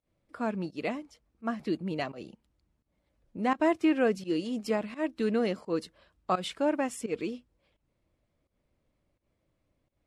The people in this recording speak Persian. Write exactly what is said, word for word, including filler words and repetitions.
کار میگیرند محدود مینماییم. نبرد رادیویی در هر دو نوع خود آشکار و سری